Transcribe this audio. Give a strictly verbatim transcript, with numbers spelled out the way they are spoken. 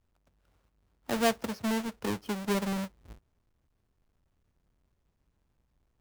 а завтра сможет прийти герман